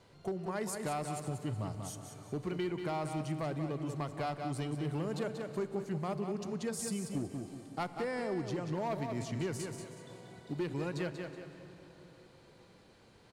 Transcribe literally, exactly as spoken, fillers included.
com mais casos confirmados. O primeiro caso de varíola dos macacos em Uberlândia foi confirmado no último dia cinco. Até o dia nove deste mês, Uberlândia